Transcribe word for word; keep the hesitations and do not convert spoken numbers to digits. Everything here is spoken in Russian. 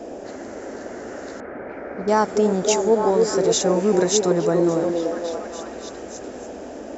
я ты ничего голоса решил выбрать что ли больное